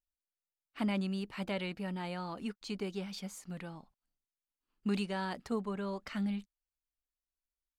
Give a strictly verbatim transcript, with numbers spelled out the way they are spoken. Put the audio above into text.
하나님이 바다를 변하여 육지되게 하셨으므로 무리가 도보로 강을